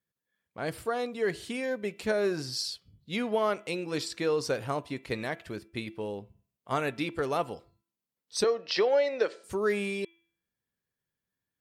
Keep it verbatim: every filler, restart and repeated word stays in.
My friend, you're here because you want English skills that help you connect with people on a deeper level. So join the free